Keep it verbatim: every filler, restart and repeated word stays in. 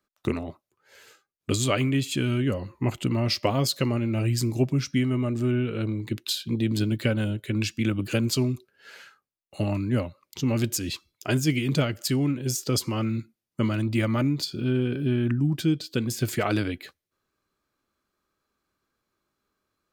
Genau. Das ist eigentlich, äh, ja, macht immer Spaß, kann man in 'ner Riesengruppe spielen, wenn man will. Ähm, gibt in dem Sinne keine keine Spielebegrenzung und ja, ist immer witzig. Einzige Interaktion ist, dass man, wenn man 'n Diamant, äh, äh, lootet, dann ist der für alle weg.